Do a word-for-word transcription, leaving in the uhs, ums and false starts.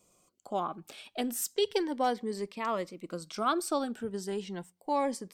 calm. And speaking about musicality, because drum solo improvisation, of course, it